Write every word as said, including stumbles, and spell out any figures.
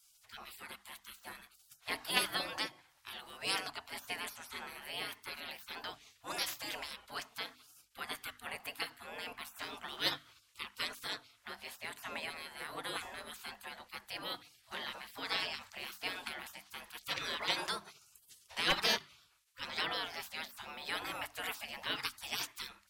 trabajo de prestaciones. Y aquí es donde el gobierno que preside Susana Díaz está realizando unas firmes apuestas por estas políticas con una inversión global que alcanza los dieciocho millones de euros en nuevos centros educativos con la mejora y ampliación de los existentes. Estamos hablando de obras, cuando yo hablo de los dieciocho millones me estoy refiriendo a obras que ya están